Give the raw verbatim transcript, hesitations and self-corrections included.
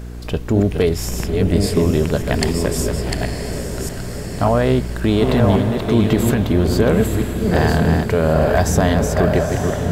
the two page A B sole user can access. Now I create a new two different user and uh, assign two different